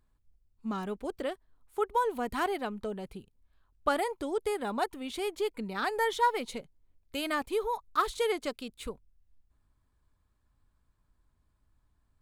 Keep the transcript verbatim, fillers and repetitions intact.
મારો પુત્ર ફૂટબોલ વધારે રમતો નથી પરંતુ તે રમત વિશે જે જ્ઞાન દર્શાવે છે તેનાથી હું આશ્ચર્યચકિત છું.